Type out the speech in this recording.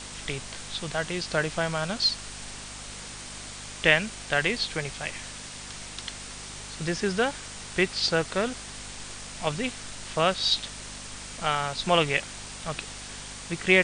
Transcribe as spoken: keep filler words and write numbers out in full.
fifteenth. So that is thirty-five minus ten, that is twenty-five. So this is the pitch circle of the first uh, smaller gear. Okay, we create